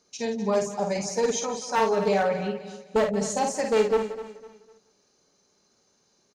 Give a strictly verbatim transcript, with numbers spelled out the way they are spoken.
was of a social solidarity that necessitated